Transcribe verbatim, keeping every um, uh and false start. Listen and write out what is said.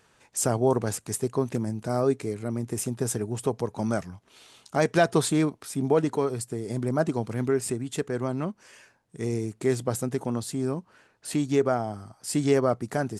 sabor, que esté condimentado y que realmente sientes el gusto por comerlo. Hay platos sí, simbólicos, este, emblemáticos, por ejemplo el ceviche peruano, eh, que es bastante conocido, sí lleva, sí lleva picante,